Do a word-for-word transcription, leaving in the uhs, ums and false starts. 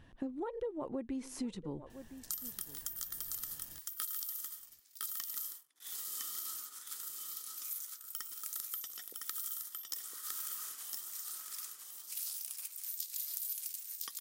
I wonder what would be suitable. What would be suitable?